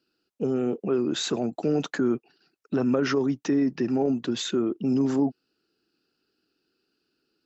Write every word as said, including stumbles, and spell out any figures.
on euh, se rend compte que la majorité des membres de ce nouveau